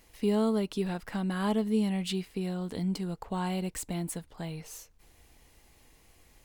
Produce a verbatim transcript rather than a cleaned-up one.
Feel like you have come out of the energy field into a quiet, expansive place.